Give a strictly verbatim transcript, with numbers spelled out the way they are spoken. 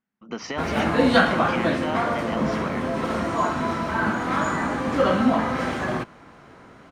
The sales troops in Canada and elsewhere.